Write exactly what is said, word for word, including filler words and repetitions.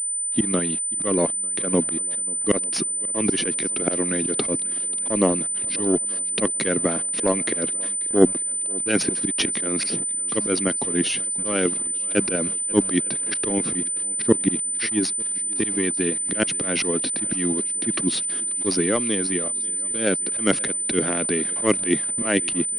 Kínai, Gala, Kenobi, Gatz, Andris egy kettő három négy öt hat, Hanan, Joe, Takkerbá, Flanker, Bob, Dancing with Chickens, Gabez Mekkolis, Daev, Edem, Hobbit, Stonfi, Sogi, Siz, té vé dé, Gáspár Zsolt, Tibiur, Titus, Hozé Amnézia, Bert, em ef kettő há dé, Hardi, Mikey,